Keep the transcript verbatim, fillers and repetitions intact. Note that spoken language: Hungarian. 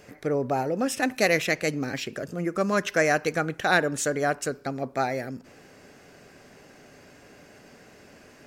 Próbálom, aztán keresek egy másikat. Mondjuk a macskajáték, amit háromszor játszottam a pályán.